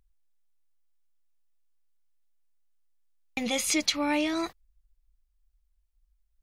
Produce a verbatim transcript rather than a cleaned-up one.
In this tutorial,